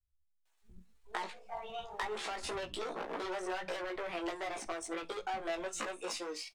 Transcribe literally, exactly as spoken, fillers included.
Unfortunately, he was not able to handle the responsibility or manage his issues.